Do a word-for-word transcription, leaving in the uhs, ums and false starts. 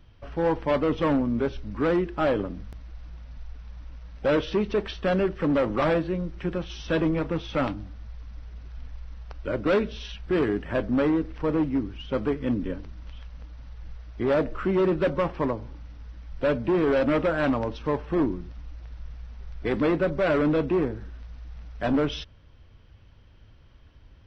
forefathers owned this great island. Their seats extended from the rising to the setting of the sun. The Great Spirit had made it for the use of the Indians. He had created the buffalo, the deer, and other animals for food. He made the bear and the deer, and their